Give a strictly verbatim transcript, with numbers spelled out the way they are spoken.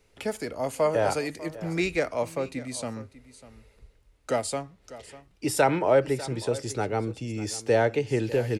Kæft et offer, ja. altså et, et mega offer, de ligesom gør sig. I samme øjeblik, som vi så også lige snakker om, de stærke helte og